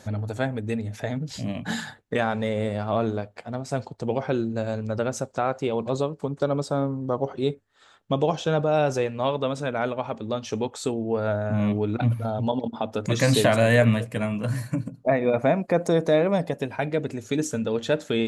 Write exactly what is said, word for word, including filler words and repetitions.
أنا متفهم الدنيا فاهم. إمم. يعني هقول لك أنا مثلا كنت بروح ال- المدرسة بتاعتي أو الأزهر، كنت أنا مثلا بروح إيه، ما بروحش أنا بقى زي النهارده مثلا العيال رايحة باللانش بوكس و... إمم. ولا أنا ماما ما ما حطتليش كانش على أيامنا الكلام ده. ايوه فاهم، كانت تقريبا كانت الحاجه بتلف لي السندوتشات في